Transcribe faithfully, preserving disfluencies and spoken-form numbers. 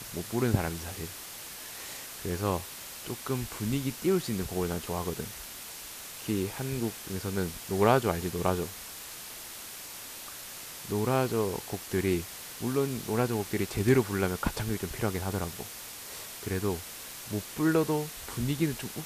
못 부르는 사람이 사실. 그래서 조금 분위기 띄울 수 있는 곡을 난 좋아하거든. 특히 한국에서는 노라조 알지? 노라조. 노라조 곡들이, 물론 노라조 곡들이 제대로 부르려면 가창력이 좀 필요하긴 하더라고. 그래도 못 불러도 분위기는 좀